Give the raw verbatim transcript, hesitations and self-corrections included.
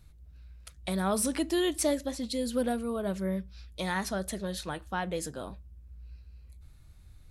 And I was looking through the text messages, whatever, whatever, and I saw a text message from like five days ago.